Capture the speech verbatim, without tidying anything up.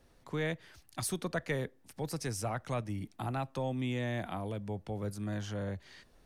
A sú to také v podstate základy anatómie, alebo povedzme, že